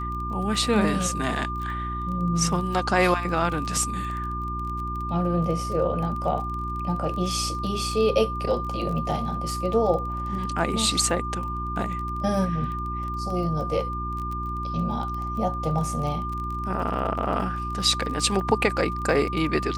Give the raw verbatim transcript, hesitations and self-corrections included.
面白いですね、うん、そんな界隈があるんですね。あるんですよ。なんかなんか イーシー イーシー 越境っていうみたいなんですけど、うん、あ イーシー サイト、はい、うん、そういうので今やってますね。ああ、確かに私もポケカ一回 eBay で売っ